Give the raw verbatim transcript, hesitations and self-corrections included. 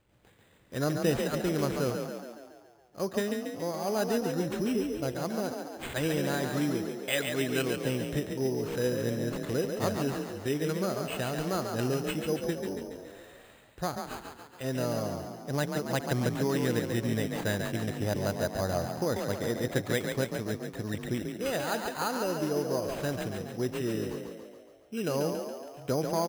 And I'm thinking, I'm thinking to myself, okay, well, all I did was retweet it. Like, I'm not saying I agree with every little thing Pitbull says in this clip. I'm just bigging him up. I'm shouting him out. That little Chico Pitbull. Props. And, uh, and like the, like the majority of it didn't make sense, even if you had to let that part out. Of course, like, it, it's a great clip to, re to retweet. Yeah, I, I love the overall sentiment, which is, you know, don't fall